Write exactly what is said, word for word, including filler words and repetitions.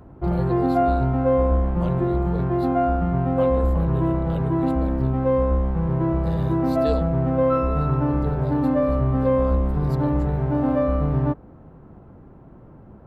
tirelessly under-equipped, underfunded, and under-respected, and still willing to put their lives on the line for this country.